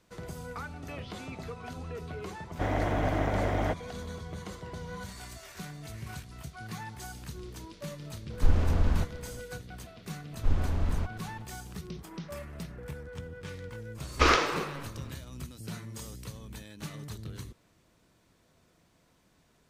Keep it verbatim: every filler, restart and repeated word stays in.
Undersea community.